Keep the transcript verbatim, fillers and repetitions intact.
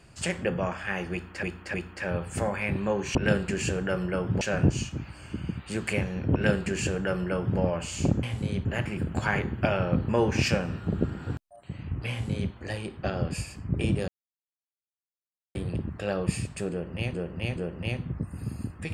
Check the ball high with, with, with the forehand motion. Learn to serve them low balls. You can learn to serve them low balls. Many that require a motion. Many players either close to the net, the net, the net.